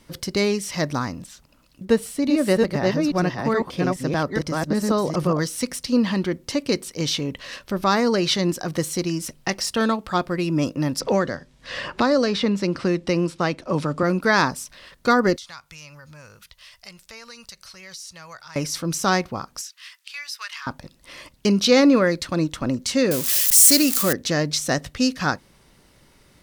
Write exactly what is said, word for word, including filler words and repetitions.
of today's headlines. The city of Ithaca has won a court case about the dismissal of over sixteen hundred tickets issued for violations of the city's external property maintenance order. Violations include things like overgrown grass, garbage not being removed, and failing to clear snow or ice from sidewalks. Here's what happened. In January twenty twenty-two, City Court Judge Seth Peacock